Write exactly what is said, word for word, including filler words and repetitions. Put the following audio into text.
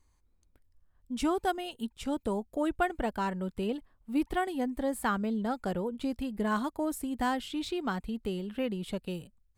જો તમે ઇચ્છો તો, કોઈપણ પ્રકારનું તેલ વિતરણ યંત્ર સામેલ ન કરો જેથી ગ્રાહકો સીધા શીશીમાંથી તેલ રેડી શકે.